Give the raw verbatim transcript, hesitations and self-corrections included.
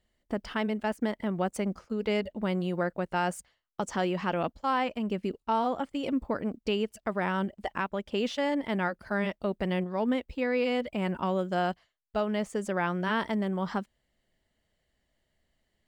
the time investment and what's included when you work with us. I'll tell you how to apply and give you all of the important dates around the application and our current open enrollment period and all of the bonuses around that. And then we'll have